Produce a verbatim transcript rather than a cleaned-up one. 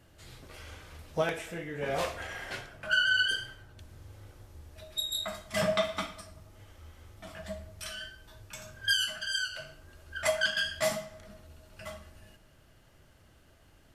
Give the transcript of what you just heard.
Latch figured out.